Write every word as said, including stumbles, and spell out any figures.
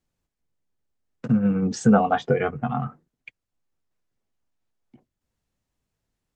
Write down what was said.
うん、素直な人を選ぶかな。